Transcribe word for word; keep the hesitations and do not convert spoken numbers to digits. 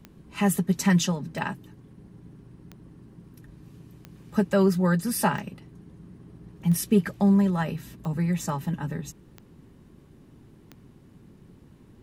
has the potential of death. Put those words aside and speak only life over yourself and others.